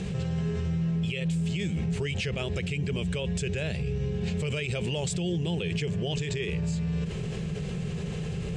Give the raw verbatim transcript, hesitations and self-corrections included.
Yet few preach about the kingdom of God today, for they have lost all knowledge of what it is.